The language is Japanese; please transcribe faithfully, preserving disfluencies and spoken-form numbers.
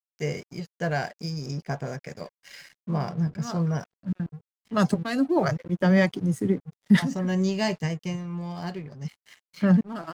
て言ったらいい言い方だけど、まあなんかそんな、うん、まあ都会の方がね、見た目は気にするよ。まあそんな苦い体験もあるよね。まあ